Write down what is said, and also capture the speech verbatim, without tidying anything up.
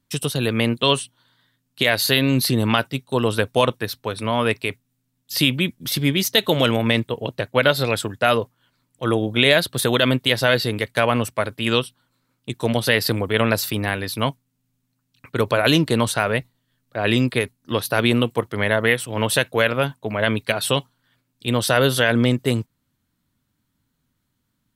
estos elementos que hacen cinemático los deportes, pues, ¿no? De que si, vi, si viviste como el momento o te acuerdas el resultado o lo googleas, pues seguramente ya sabes en qué acaban los partidos y cómo se desenvolvieron las finales, ¿no? Pero para alguien que no sabe, para alguien que lo está viendo por primera vez o no se acuerda, como era mi caso, y no sabes realmente en